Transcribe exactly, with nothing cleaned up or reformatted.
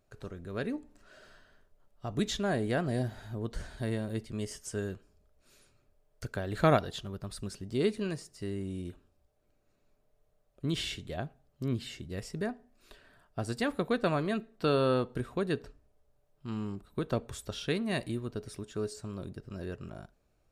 который говорил. Обычно я на вот эти месяцы такая лихорадочная в этом смысле деятельность, и не щадя, не щадя себя. А затем в какой-то момент э, приходит м, какое-то опустошение, и вот это случилось со мной где-то, наверное,